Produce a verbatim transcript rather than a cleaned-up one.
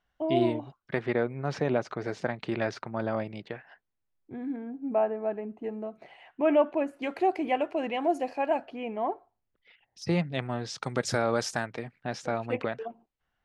Y Oh, prefiero, no sé, las cosas tranquilas como la vainilla. ujú, vale, vale, entiendo. Bueno, pues yo creo que ya lo podríamos dejar aquí, ¿no? Sí, hemos conversado bastante, ha estado muy bueno. Perfecto.